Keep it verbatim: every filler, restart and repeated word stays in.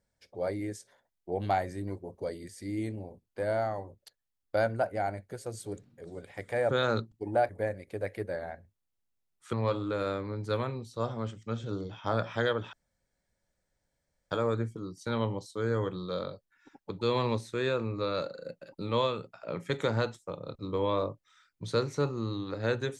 مش كويس، وهم عايزين يبقوا كويسين وبتاع و- فاهم؟ لا يعني القصص وال- والحكاية فعلا. كلها باني كده كده يعني. هو ال- من زمان صراحة ما شفناش الح- حاجة بالحلاوة دي في السينما المصرية وال- والدراما المصرية، ال- اللي هو الفكرة هادفة، اللي هو مسلسل هادف